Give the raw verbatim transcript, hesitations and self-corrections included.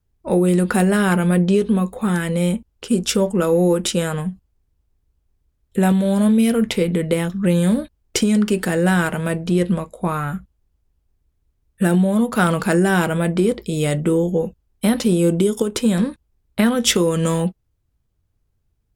owelo kalara madit ma kwane ki cuk lawo otyeno. Lamunu mito tedo dek ringo tin ki kalara madit makwar. Lamunu okano kalara madit i aduko, ento i odiko tin en ocono